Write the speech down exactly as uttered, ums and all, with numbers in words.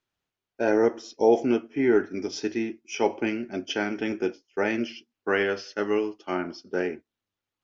Arabs often appeared in the city shopping and chanting the strange prayers several times a day.